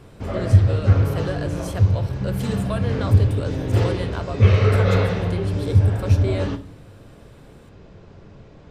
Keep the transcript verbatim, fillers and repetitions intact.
positive Fälle. Also ich habe auch äh, viele Freundinnen auf der Tour, also Freundinnen, aber Bekanntschaften, mit denen ich mich echt gut verstehe.